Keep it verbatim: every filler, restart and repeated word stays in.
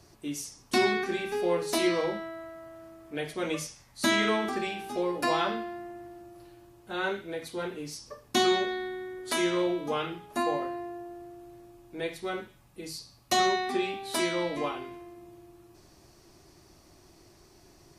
is two three four zero. Next one is zero three four one, and next one is two zero one four. Next one is two three zero one.